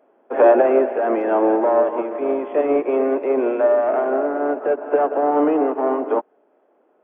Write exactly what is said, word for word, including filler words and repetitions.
فليس من الله في شيء إلا أن تتقوا منهم